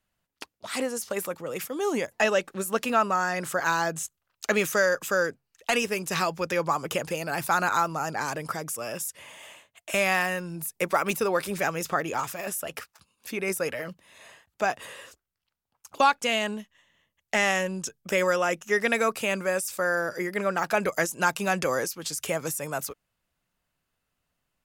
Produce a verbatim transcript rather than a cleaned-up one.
why does this place look really familiar? I like was looking online for ads. I mean, for for anything to help with the Obama campaign. And I found an online ad in Craigslist. And it brought me to the Working Families Party office like a few days later. But walked in and they were like, you're going to go canvass for, or you're going to go knock on doors, knocking on doors, which is canvassing. That's what